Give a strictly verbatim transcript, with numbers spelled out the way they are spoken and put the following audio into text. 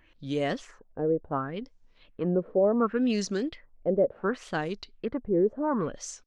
"Yes," I replied, "in the form of amusement, and at first sight it appears harmless.